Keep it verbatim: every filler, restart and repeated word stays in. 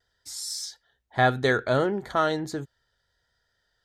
have their own kinds of